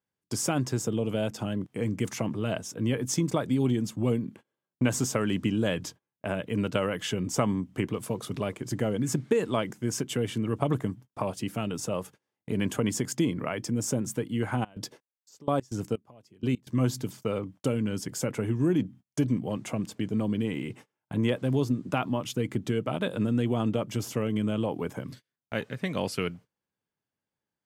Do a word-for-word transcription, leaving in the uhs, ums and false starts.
DeSantis a lot of airtime and give Trump less. And yet it seems like the audience won't necessarily be led uh, in the direction some people at Fox would like it to go. And it's a bit like the situation the Republican Party found itself in in twenty sixteen, right? In the sense that you had slices of the party elite, most of the donors, et cetera, who really didn't want Trump to be the nominee. And yet there wasn't that much they could do about it. And then they wound up just throwing in their lot with him. I, I think also